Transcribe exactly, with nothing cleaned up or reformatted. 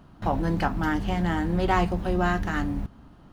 ขอเงินกลับมาแค่นั้นไม่ได้ก็ค่อยว่ากัน